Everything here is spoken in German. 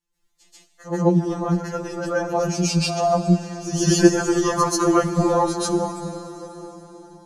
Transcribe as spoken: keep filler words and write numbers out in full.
Kaum jemand kann in drei baltischen Staaten sich jede Religionskorrektur aussuchen.